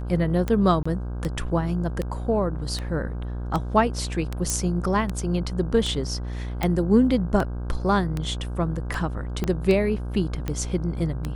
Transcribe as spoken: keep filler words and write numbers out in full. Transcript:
In another moment, the twang of the cord was heard. A white streak was seen glancing into the bushes, and the wounded buck plunged from the cover to the very feet of his hidden enemy.